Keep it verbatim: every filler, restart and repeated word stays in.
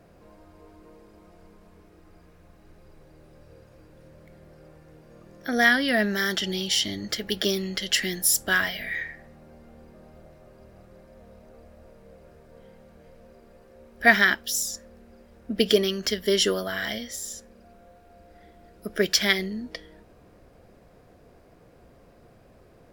Allow your imagination to begin to transpire. Perhaps beginning to visualize or pretend